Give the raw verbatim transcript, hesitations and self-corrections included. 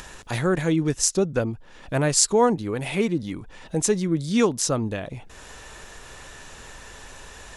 I heard how you withstood them, and I scorned you and hated you, and said you would yield some day.